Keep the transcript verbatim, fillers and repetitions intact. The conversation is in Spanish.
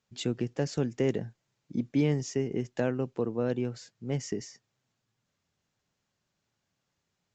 Dicho que está soltera y piense estarlo por varios meses.